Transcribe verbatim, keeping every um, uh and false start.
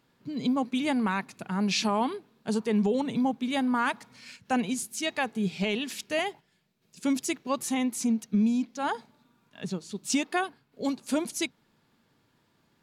den Immobilienmarkt anschauen, also den Wohnimmobilienmarkt, dann ist circa die Hälfte, fünfzig Prozent sind Mieter, also so circa, und fünfzig